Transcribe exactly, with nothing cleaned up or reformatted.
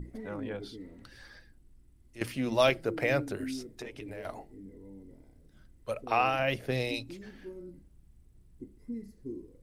Hell yes. If you like the Panthers, take it now. But I think